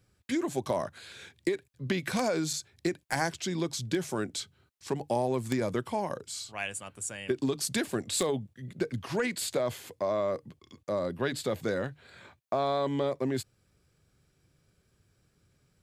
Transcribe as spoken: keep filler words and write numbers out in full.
Beautiful car. It because it actually looks different from all of the other cars. Right, it's not the same. It looks different. So great stuff. Uh, uh, great stuff there. Um, let me.